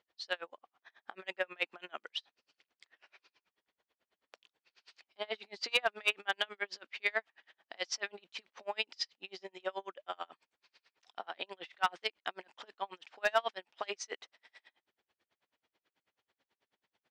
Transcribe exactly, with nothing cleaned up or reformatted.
So I'm going to go make my numbers. And as you can see, I've made my numbers up here at seventy-two points using the old uh, uh, English Gothic. I'm going to click on the twelve and place it